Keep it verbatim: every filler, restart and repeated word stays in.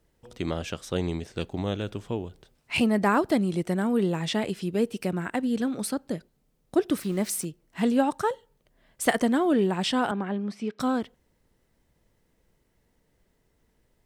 وقتي مع شخصين مثلكما لا تفوت. حين دعوتني لتناول العشاء في بيتك مع أبي لم أصدق. قلت في نفسي: هل يعقل؟ سأتناول العشاء مع الموسيقار